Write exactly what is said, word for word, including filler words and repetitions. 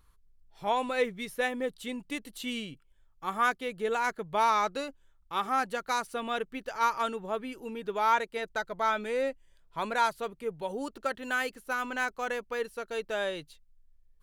हम एहि विषयमे चिन्तित छी अहाँकेँ गेलाक बाद अहाँ जकाँ समर्पित आ अनुभवी उम्मीदवारकेँ तकबामे हमरा सभकेँ बहुत कठिनाइक सामना करय पड़ि सकैत अछि।